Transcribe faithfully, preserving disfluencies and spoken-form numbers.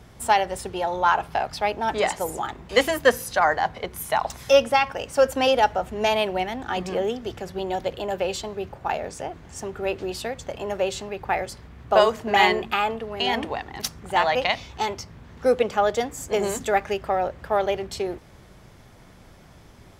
Side of this would be a lot of folks, right? Not yes. just the one. This is the startup itself. Exactly. So it's made up of men and women, ideally, mm-hmm. because we know that innovation requires it. Some great research that innovation requires both, both men, men and women. And women. Exactly. I like it. And group intelligence mm-hmm. is directly cor correlated to